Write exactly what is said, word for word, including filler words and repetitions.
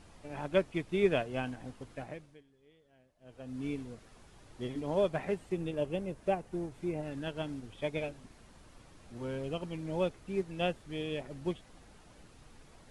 حاجات كتيرة يعني كنت أحب أغني له، لأن هو بحس إن الأغاني بتاعته فيها نغم وشجن، ورغم إن هو كتير ناس بيحبوش